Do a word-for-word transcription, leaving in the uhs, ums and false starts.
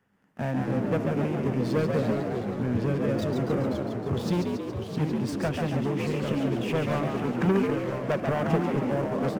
And uh, definitely the result, the result is also going to proceed with discussion, negotiation with Chevron to conclude that project with all